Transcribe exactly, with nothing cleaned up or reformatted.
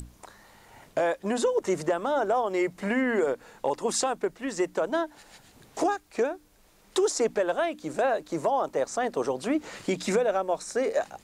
Euh, nous autres, évidemment, là, on est plus... Euh, on trouve ça un peu plus étonnant, quoique tous ces pèlerins qui, veulent, qui vont en Terre Sainte aujourd'hui et qui veulent ramorcer,